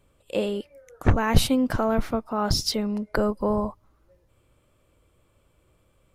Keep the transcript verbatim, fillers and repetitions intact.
a clashing colorful costume, goggle